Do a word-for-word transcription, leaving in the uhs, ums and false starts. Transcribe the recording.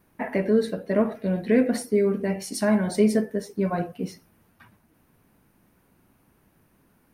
Äkke tõusvate rohtunud rööbaste juurde, siis Aino seisatas ja vaikis.